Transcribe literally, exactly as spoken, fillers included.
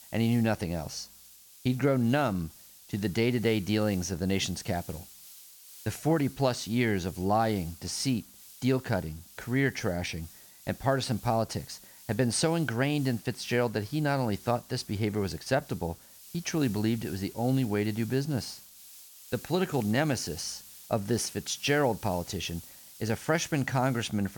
and he knew nothing else. He'd grown numb to the day-to-day dealings of the nation's capital. The forty-plus years of lying, deceit, deal-cutting, career trashing, and partisan politics had been so ingrained in Fitzgerald that he not only thought this behavior was acceptable, he truly believed it was the only way to do business. The political nemesis of this Fitzgerald politician is a freshman congressman